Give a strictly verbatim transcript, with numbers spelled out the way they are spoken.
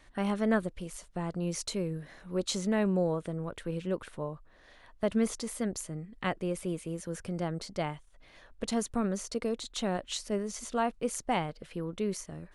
I have another piece of bad news too, which is no more than what we had looked for, that Mister Simpson at the Assizes was condemned to death, but has promised to go to church so that his life is spared if he will do so.